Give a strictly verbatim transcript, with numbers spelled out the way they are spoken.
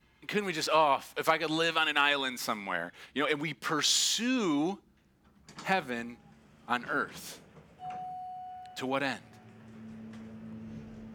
Couldn't we just, oh, if I could live on an island somewhere, you know, and we pursue heaven on earth. To what end?